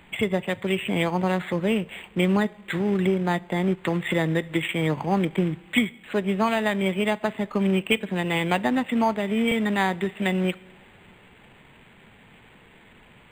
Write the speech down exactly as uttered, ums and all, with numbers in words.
C'est-à-dire que la police chien errant dans la forêt, mais moi, tous les matins, nous tombons sur la meute de chiens errants, mais t'es où tu Soi-disant, là, la mairie, là, passe à communiquer, parce qu'on a une madame, là, fait mort d'aller, on en a deux semaines,